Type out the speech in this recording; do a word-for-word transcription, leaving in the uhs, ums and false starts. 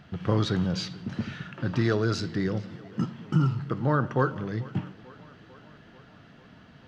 opposing this. A deal is a deal. But more importantly,